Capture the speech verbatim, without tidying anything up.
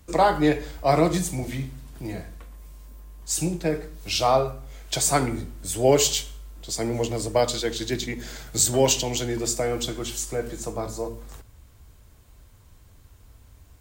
pragnie, a rodzic mówi nie. Smutek, żal, czasami złość. Czasami można zobaczyć, jak się dzieci złoszczą, że nie dostają czegoś w sklepie, co bardzo